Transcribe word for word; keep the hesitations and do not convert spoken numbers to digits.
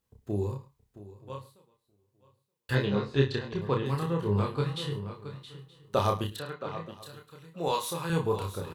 ପୁଅ ବର୍ଷ ନିମନ୍ତେ ଯେତେ ପରିମାଣର ଋଣ କରିଛି ତାହା ବିଚାର କଲେ ମୁଁ ଅସହାୟ ବୋଧ କରେ।